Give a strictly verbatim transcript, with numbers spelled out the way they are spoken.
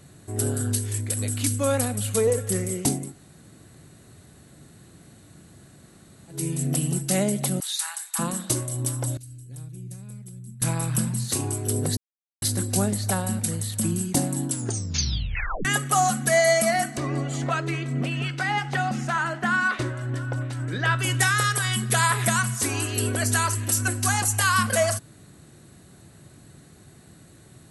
Que en equipo éramos fuertes. Y mi pecho salta. La vida no encaja si esta cuesta respirar. Tiempo te busco a ti, mi pecho salta. La vida no encaja si no estás, esta cuesta respirar.